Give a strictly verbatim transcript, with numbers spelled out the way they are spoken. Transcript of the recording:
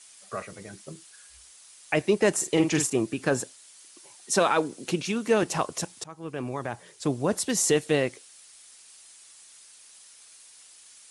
brush up against them. I think that's interesting because, so I, could you go tell, t- talk a little bit more about, so what specific